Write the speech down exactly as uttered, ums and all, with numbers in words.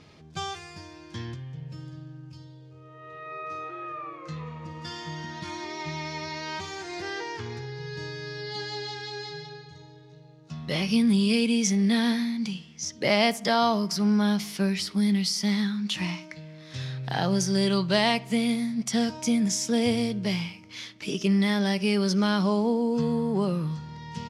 Back in the eighties and nineties, Bats Dogs were my first winter soundtrack. I was little back then, tucked in the sled bag, peeking out like it was my whole world.